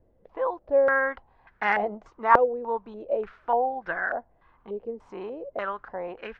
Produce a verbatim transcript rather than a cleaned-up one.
filtered, and now we will be a folder. And you can see it'll create a